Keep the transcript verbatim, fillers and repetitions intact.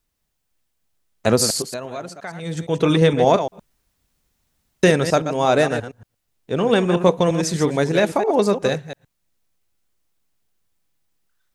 Eram, eram vários carrinhos de controle remoto, tendo, sabe, numa arena. Eu não lembro qual é o nome desse jogo, mas ele é famoso até.